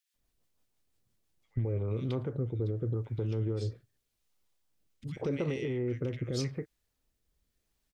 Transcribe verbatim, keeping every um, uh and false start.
Bueno, no te preocupes, no te preocupes, no llores. Cuéntame, eh, ¿practicaron sexo?